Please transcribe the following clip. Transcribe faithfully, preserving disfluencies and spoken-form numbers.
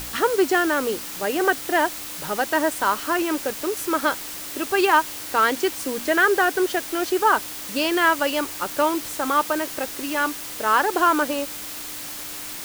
अहं विजानामि, वयमत्र भवतः साहाय्यं कर्तुं स्मः। कृपया काञ्चित् सूचनां दातुं शक्नोषि वा, येन वयम् अकौण्ट् समापनप्रक्रियां प्रारभामहे?